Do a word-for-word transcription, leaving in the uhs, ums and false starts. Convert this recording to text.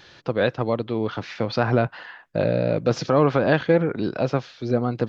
طبيعتها برضو خفيفة وسهلة. آه، بس في الأول وفي الآخر للأسف زي ما أنت